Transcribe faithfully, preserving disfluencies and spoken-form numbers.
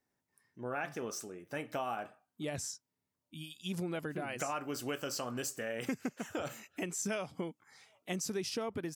Miraculously. Thank God. Yes. E- evil never dies. God was with us on this day. and so and so they show up at his